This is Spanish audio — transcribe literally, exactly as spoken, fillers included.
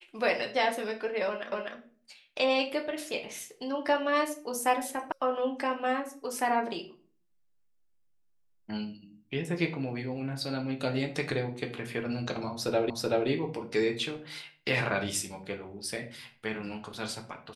Bueno, ya se me ocurrió una, una. Eh, ¿qué prefieres? ¿Nunca más usar zapatos o nunca más usar abrigo? Mm, Fíjate que como vivo en una zona muy caliente, creo que prefiero nunca más usar abri- usar abrigo, porque de hecho es rarísimo que lo use, pero nunca usar zapatos.